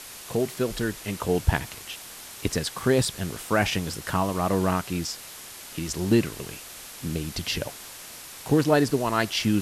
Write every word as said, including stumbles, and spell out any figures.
cold filtered and cold packaged. It's as crisp and refreshing as the Colorado Rockies. It is literally made to chill. Coors Light is the one I choose